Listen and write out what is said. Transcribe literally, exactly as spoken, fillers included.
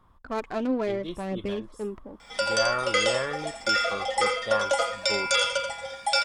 Caught unawares In these by a base events, impulse. there are rarely people who dance both.